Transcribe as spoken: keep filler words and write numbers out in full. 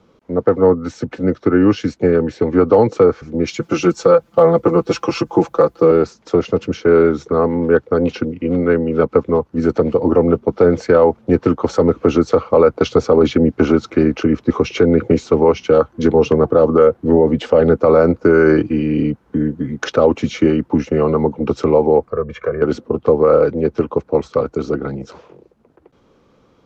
Na pewno dyscypliny, które już istnieją i są wiodące w mieście Pyrzyce, ale na pewno też koszykówka. To jest coś, na czym się znam jak na niczym innym i na pewno widzę tam ogromny potencjał, nie tylko w samych Pyrzycach, ale też na całej ziemi pyrzyckiej, czyli w tych ościennych miejscowościach, gdzie można naprawdę wyłowić fajne talenty i, i, i kształcić je i później one mogą docelowo robić kariery sportowe nie tylko w Polsce, ale też za granicą.